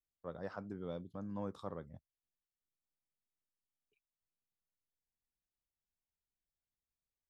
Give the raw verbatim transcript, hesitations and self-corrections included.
اي حد بيبقى بيتمنى ان هو يتخرج يعني.